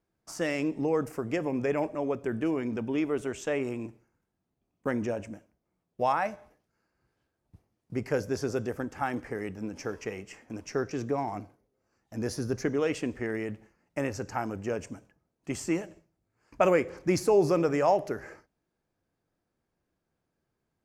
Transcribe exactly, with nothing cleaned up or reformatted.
saying, Lord, forgive them. They don't know what they're doing. The believers are saying, bring judgment. Why? Because this is a different time period than the church age. And the church is gone. And this is the tribulation period. And it's a time of judgment. Do you see it? By the way, these souls under the altar,